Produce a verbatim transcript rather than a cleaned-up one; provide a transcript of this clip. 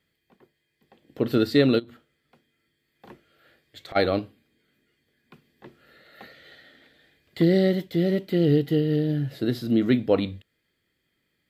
put it to the same loop, just tie it on. Da, da, da, da, da. So this is my rig body.